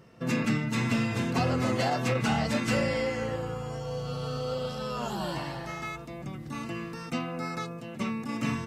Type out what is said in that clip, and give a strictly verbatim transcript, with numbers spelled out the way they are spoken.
Follow the devil by the tail.